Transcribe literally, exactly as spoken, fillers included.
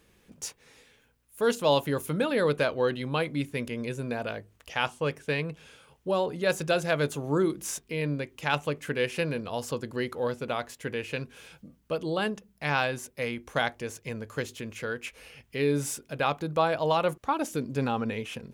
First of all, if you're familiar with that word, you might be thinking, isn't that a Catholic thing? Well, yes, it does have its roots in the Catholic tradition and also the Greek Orthodox tradition, but Lent as a practice in the Christian church is adopted by a lot of Protestant denominations.